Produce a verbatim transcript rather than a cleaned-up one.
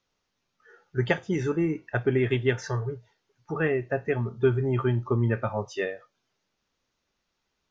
Le quartier isolé appelé Rivière-Saint-Louis pourrait à terme devenir une commune à part entière.